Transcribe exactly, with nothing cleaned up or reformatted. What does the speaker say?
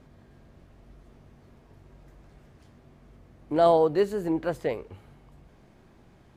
Now, this is interesting.